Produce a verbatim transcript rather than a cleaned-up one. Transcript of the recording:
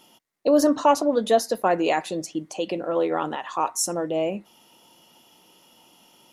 It was impossible to justify the actions he'd taken earlier on that hot summer day.